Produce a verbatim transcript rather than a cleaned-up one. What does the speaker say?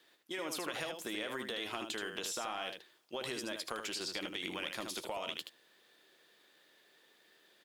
you know, and sort of help the everyday hunter decide what his next purchase is going to be when it comes to quality.